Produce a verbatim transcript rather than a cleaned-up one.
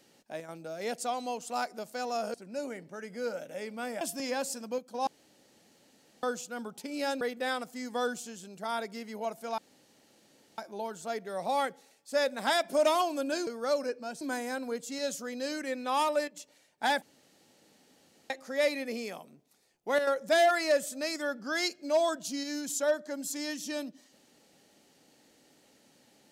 And uh, it's almost like the fella who knew him pretty good. Amen. That's the S in the book of Colossians, verse number ten. Read down a few verses and try to give you what I feel like the Lord said to our heart. Said, and have put on the new, who wrote it, must man, which is renewed in knowledge after that created him. Where there is neither Greek nor Jew, circumcision